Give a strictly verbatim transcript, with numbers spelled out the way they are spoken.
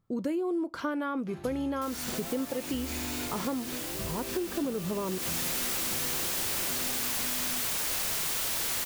उदयोन्मुखानां विपणीनां स्थितिं प्रति अहम् आतङ्कम् अनुभवामि।